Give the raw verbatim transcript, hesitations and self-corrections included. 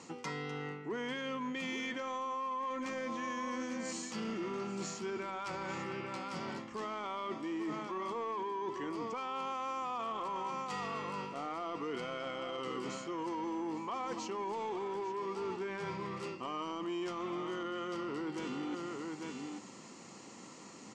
We'll meet on edges soon, said I, proudly broken vow. Ah, but I was so much older then, I'm younger than